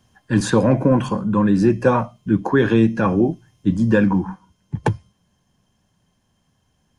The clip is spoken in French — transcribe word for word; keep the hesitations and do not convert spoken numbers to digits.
Elle se rencontre dans les États de Querétaro et d'Hidalgo.